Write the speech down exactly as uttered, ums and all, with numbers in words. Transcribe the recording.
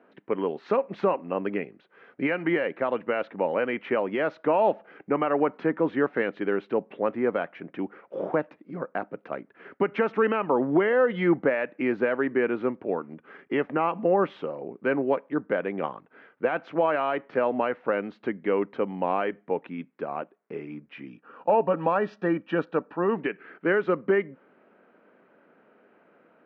Put a little something, something on the games. The N B A, college basketball, N H L, yes, golf. No matter what tickles your fancy, there is still plenty of action to whet your appetite. But just remember, where you bet is every bit as important, if not more so, than what you're betting on. That's why I tell my friends to go to my bookie dot a g. Oh, but my state just approved it. There's a big